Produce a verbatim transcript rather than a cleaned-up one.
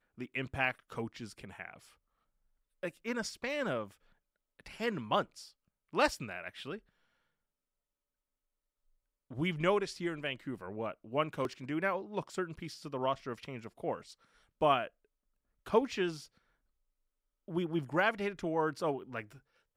the impact coaches can have. Like, in a span of ten months, less than that, actually, we've noticed here in Vancouver what one coach can do. Now, look, certain pieces of the roster have changed, of course, but coaches, we, we've gravitated towards, oh, like,